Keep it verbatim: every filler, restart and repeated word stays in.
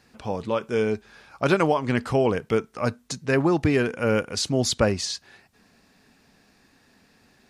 pod, like the, I don't know what I'm going to call it, but I, there will be a, a, a small space